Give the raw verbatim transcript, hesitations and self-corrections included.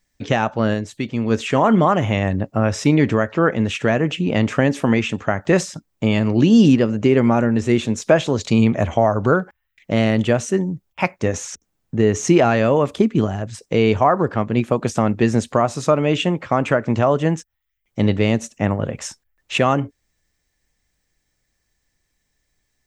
Kaplan, speaking with Sean Monahan, uh, Senior Director in the Strategy and Transformation Practice and lead of the Data Modernization Specialist team at Harbor, and Justin Hectus, the C I O of K P Labs, a Harbor company focused on business process automation, contract intelligence, and advanced analytics. Sean?